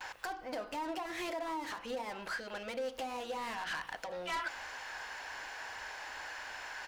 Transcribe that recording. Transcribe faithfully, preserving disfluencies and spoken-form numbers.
ก็เดี๋ยวแก้มแก้ให้ก็ได้ค่ะพี่แอมคือมันไม่ได้แก้ยากอะค่ะตรง